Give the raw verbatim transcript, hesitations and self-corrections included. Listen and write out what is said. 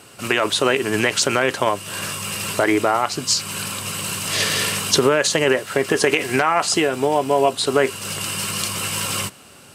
and be obsolete in the next to no time. Bloody bastards. It's the worst thing about printers, they're getting nastier, more and more obsolete.